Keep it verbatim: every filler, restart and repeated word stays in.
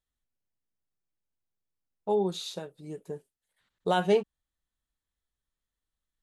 Poxa vida. Lá vem.